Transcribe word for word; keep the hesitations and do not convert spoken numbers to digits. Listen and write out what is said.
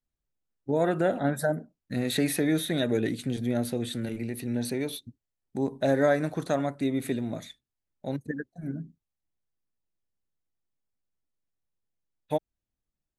Bu arada hani sen e, şeyi seviyorsun ya, böyle İkinci Dünya Savaşı'nla ilgili filmleri seviyorsun. Bu Er Ryan'ı Kurtarmak diye bir film var. Onu seyrettin mi?